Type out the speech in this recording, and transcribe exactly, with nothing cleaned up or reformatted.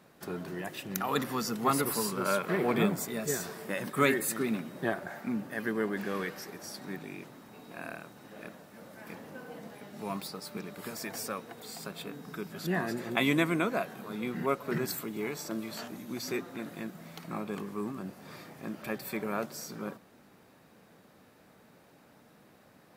The, the reaction. Oh, it was a wonderful was, was, was uh, audience. Oh, yes, yeah. Yeah, a great Every, screening. Yeah, mm. Everywhere we go, it's it's really uh, it, it warms us really because it's so such a good response. Yeah, and, and, and you never know that. Well, you work with this for years, and you we sit in, in, in our little room and and try to figure out.